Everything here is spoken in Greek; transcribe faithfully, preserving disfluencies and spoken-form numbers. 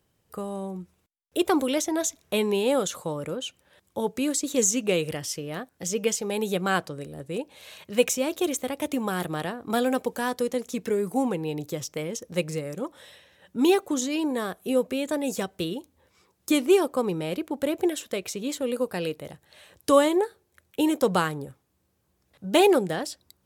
Ήταν που λες ένας ενιαίος χώρος, ο οποίος είχε ζίγκα υγρασία, ζίγκα σημαίνει γεμάτο δηλαδή, δεξιά και αριστερά κάτι μάρμαρα, μάλλον από κάτω ήταν και οι προηγούμενοι ενοικιαστές, δεν ξέρω, μία κουζίνα η οποία ήταν γιαπή και δύο ακόμη μέρη που πρέπει να σου τα εξηγήσω λίγο καλύτερα. Το ένα είναι το μπάνιο. Μπαίνοντας,